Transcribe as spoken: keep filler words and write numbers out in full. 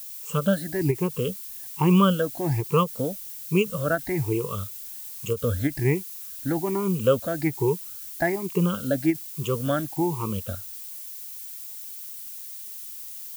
ᱥᱟᱫᱟᱥᱤᱫᱟᱹ ᱞᱮᱠᱟᱛᱮ ᱟᱭᱢᱟ ᱞᱟᱹᱣᱠᱟᱹ ᱦᱮᱯᱨᱟᱣ ᱠᱚ ᱢᱤᱫ ᱦᱚᱨᱟᱛᱮ ᱦᱳᱭᱳᱜᱼᱟ᱾ ᱡᱚᱛᱚ ᱦᱤᱴ ᱨᱮ ᱞᱚᱜᱚᱱᱟᱱ ᱞᱟᱹᱣᱠᱟᱹ ᱜᱮᱠᱚ ᱛᱟᱭᱚᱢ ᱛᱮᱱᱟᱜ ᱞᱟᱹᱜᱤᱫ ᱡᱳᱜᱢᱟᱱ ᱠᱚ ᱦᱟᱢᱮᱴᱟ᱾